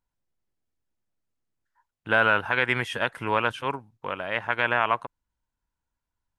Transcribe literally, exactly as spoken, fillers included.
لا لا، الحاجة دي مش أكل ولا شرب ولا أي حاجة ليها علاقة.